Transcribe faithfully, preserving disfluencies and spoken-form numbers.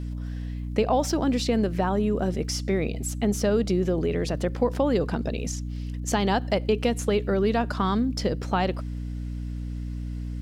They also understand the value of experience, and so do the leaders at their portfolio companies. Sign up at it gets late early dot com to apply to